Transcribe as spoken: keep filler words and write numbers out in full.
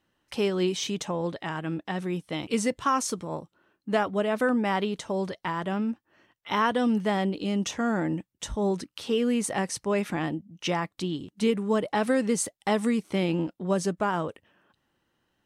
Kaylee, she told Adam everything. Is it possible that whatever Maddie told Adam, Adam then in turn told Kaylee's ex-boyfriend, Jack D? Did whatever this everything was about